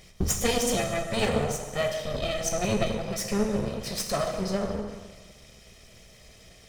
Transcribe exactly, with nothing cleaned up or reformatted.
Stacy reveals that he is leaving his company to start his own.